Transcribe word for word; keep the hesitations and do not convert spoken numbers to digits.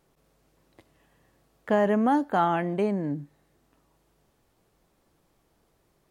कर्मकांडिन